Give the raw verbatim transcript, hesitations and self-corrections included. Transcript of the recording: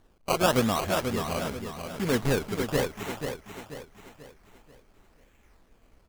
I'd rather not have kids. You may test, you may test, you may test.